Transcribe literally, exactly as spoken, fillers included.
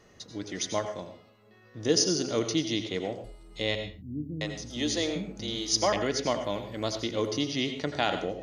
with your smartphone. This is an O T G cable, and, and using the smart Android smartphone, it must be O T G compatible.